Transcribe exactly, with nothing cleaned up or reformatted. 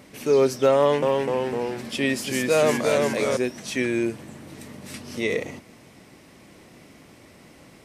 Close down, choose system and exit to here.